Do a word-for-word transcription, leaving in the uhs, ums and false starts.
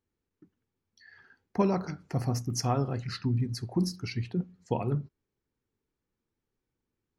Pollack verfasste zahlreiche Studien zur Kunstgeschichte, vor allem